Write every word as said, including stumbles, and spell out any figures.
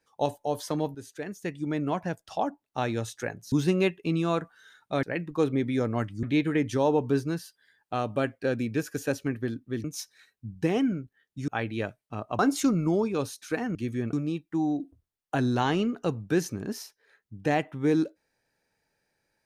of, of some of the strengths that you may not have thought are your strengths. Using it in your, uh, right, because maybe you're not your day-to-day job or business, uh, but uh, the DISC assessment will, will then you idea. Uh, once you know your strength, give you, an, you need to align a business that will